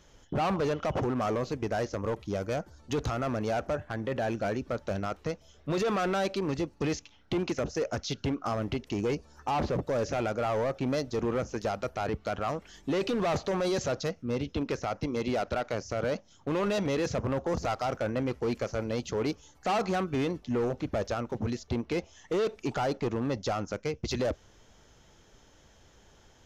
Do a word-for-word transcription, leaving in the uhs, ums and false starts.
राम भजन का फूल मालों से विदाई समारोह किया गया, जो थाना मनियार पर हंड्रेड डायल गाड़ी पर तैनात थे। मुझे मानना है कि मुझे पुलिस टीम की सबसे अच्छी टीम आवंटित की गई। आप सबको ऐसा लग रहा होगा कि मैं जरूरत से ज्यादा तारीफ कर रहा हूं, लेकिन वास्तव में ये सच है। मेरी टीम के साथी मेरी यात्रा का हिस्सा रहे। उन्होंने मेरे सपनों को साकार करने में कोई कसर नहीं छोड़ी ताकि हम विभिन्न लोगों की पहचान को पुलिस टीम के एक इकाई के रूप में जान सके। पिछले